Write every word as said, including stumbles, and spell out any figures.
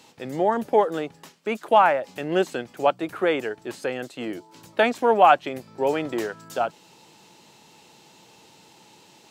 And more importantly, be quiet and listen to what the Creator is saying to you. Thanks for watching growing deer dot com.